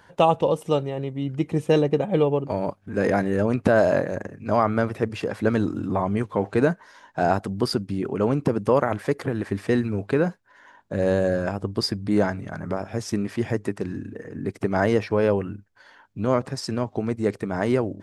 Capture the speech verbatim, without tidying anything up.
بتاعته اصلا يعني بيديك رسالة كده حلوة برضه. اه لا يعني لو انت نوعا ما بتحبش الافلام العميقه وكده، آه، هتتبسط بيه. ولو انت بتدور على الفكره اللي في الفيلم وكده، آه، هتتبسط بيه. يعني يعني بحس ان في حته ال... الاجتماعيه شويه، والنوع تحس ان هو كوميديا اجتماعيه،